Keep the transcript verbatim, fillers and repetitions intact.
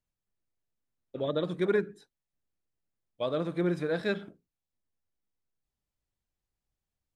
طب وعضلاته كبرت؟ وعضلاته كبرت في الاخر؟